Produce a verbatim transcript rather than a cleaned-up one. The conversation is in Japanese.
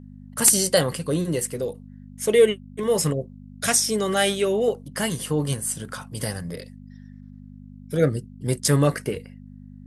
歌詞自体も結構いいんですけど、それよりもその歌詞の内容をいかに表現するかみたいなんで、それがめ、めっちゃうまくて、